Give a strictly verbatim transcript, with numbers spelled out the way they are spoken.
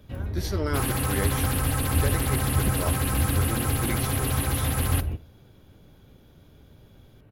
This allowed the creation of dedicated departments within the police forces.